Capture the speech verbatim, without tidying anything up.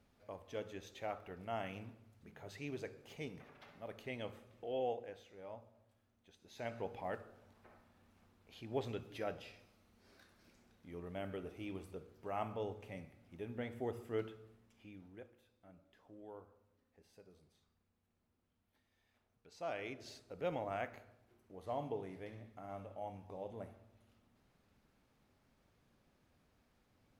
of Judges chapter nine, because he was a king, not a king of all Israel, just the central part. He wasn't a judge. You'll remember that he was the bramble king. He didn't bring forth fruit. He ripped and tore his citizens. Besides, Abimelech was unbelieving and ungodly.